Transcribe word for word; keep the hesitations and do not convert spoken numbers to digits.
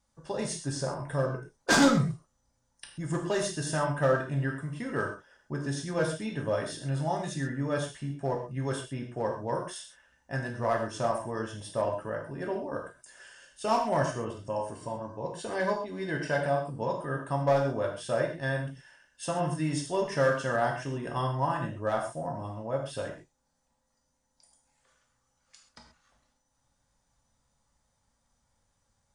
replaced the sound card. You've replaced the sound card in your computer with this U S B device, and as long as your U S B port, U S B port works and the driver software is installed correctly, it'll work. So I'm Morris Rosenthal for Foner Books, and I hope you either check out the book or come by the website. And some of these flowcharts are actually online in graph form on the website.